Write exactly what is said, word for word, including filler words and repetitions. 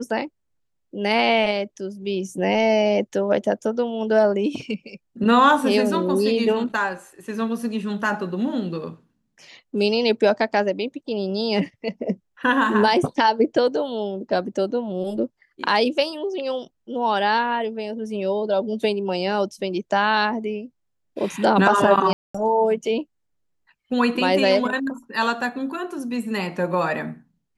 né? Netos, bisnetos, vai estar todo mundo ali Nossa, vocês vão conseguir reunido. juntar, vocês vão conseguir juntar todo mundo? Menina, e o pior é que a casa é bem pequenininha, mas cabe todo mundo, cabe todo mundo. E- Aí vem uns em um no horário, vem outros em outro, alguns vêm de manhã, outros vêm de tarde, outros dão uma Não, passadinha à noite, com oitenta mas e aí a um gente, anos, ela tá com quantos bisnetos agora?